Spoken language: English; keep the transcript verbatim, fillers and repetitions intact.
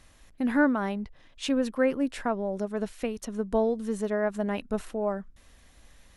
In her mind, she was greatly troubled over the fate of the bold visitor of the night before.